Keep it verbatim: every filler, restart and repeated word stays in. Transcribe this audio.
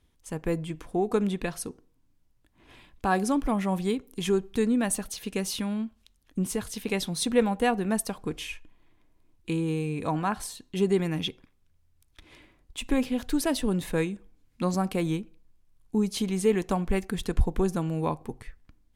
Ça peut être du pro comme du perso. Par exemple, en janvier, j'ai obtenu ma certification, une certification supplémentaire de Master Coach. Et en mars, j'ai déménagé. Tu peux écrire tout ça sur une feuille, dans un cahier, ou utiliser le template que je te propose dans mon workbook.